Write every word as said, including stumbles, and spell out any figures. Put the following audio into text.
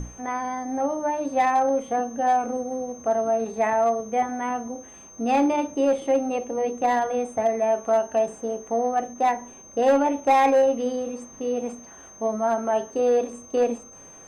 Nuvažiavau žagarų, parvažiavau be nagų, nemetėšo, ne plotelė, salę pakasė po vartelį, tie varteliai virst, virst, o mama kirst, kirst.